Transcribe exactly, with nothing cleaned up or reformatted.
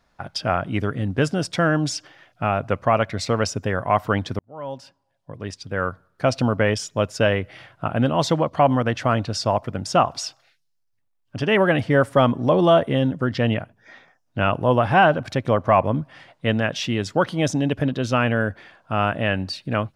that, uh, either in business terms, uh, the product or service that they are offering to the world, or at least to their customer base, let's say, uh, and then also what problem are they trying to solve for themselves. And today we're going to hear from Lola in Virginia. Now, Lola had a particular problem in that she is working as an independent designer uh, and, you know,